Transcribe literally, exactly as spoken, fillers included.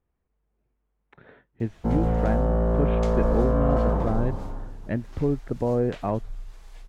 His new friend pushed the owner aside and pulled the boy out